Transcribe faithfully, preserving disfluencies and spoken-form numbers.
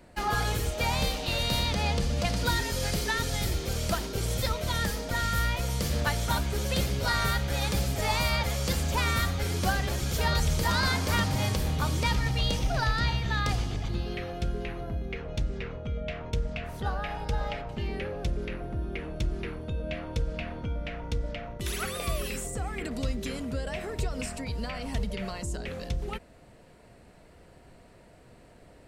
And I had to give my side of it.